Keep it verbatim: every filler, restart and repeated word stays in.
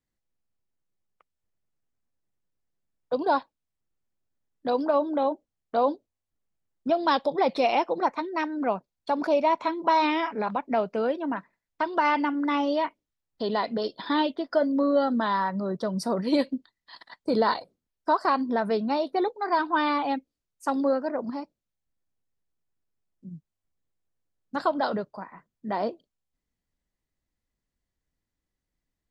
Đúng rồi. Đúng, đúng, đúng, đúng. Nhưng mà cũng là trễ, cũng là tháng năm rồi. Trong khi đó tháng ba á, là bắt đầu tưới, nhưng mà tháng ba năm nay á thì lại bị hai cái cơn mưa mà người trồng sầu riêng thì lại khó khăn, là vì ngay cái lúc nó ra hoa em, xong mưa cái rụng hết. Ừ. Nó không đậu được quả đấy.